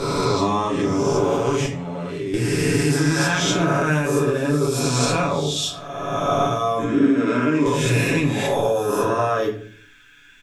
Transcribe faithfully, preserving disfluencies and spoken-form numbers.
themselves. Um, all right.